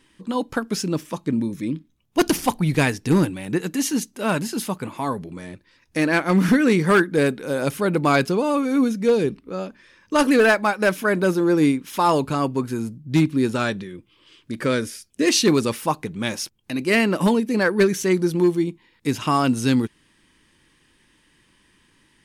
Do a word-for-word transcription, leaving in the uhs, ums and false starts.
No purpose in the fucking movie. What the fuck were you guys doing, man? This is uh, this is fucking horrible, man. And I, I'm really hurt that uh, a friend of mine said, "Oh, it was good." Uh, luckily, that my, that friend doesn't really follow comic books as deeply as I do, because this shit was a fucking mess. And again, the only thing that really saved this movie is Hans Zimmer.